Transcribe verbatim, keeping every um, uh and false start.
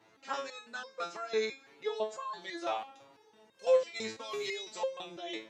Coming number three, your time is up. Portuguese ball yields on Monday.